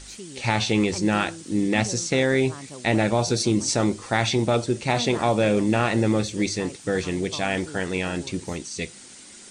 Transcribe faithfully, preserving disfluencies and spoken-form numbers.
caching is not necessary, and I've also seen some crashing bugs with caching, although not in the most recent version, which I am currently on two point six.